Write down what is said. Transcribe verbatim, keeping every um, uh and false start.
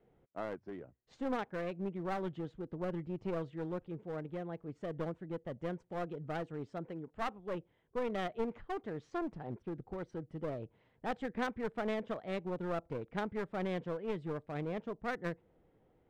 All right, see ya. Stu Macher, ag meteorologist with the weather details you're looking for. And again, like we said, don't forget that dense fog advisory is something you're probably going to encounter sometime through the course of today. That's your Compeer Financial Ag Weather Update. Compeer Financial is your financial partner